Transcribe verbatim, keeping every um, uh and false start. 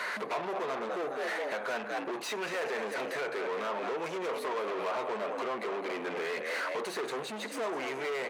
밥 먹고 나면 꼭 약간 오침을 해야 되는 상태가 되거나 너무 힘이 없어가지고 막 하거나 그런 경우들이 있는데 어떠세요? 점심 식사 후 이후에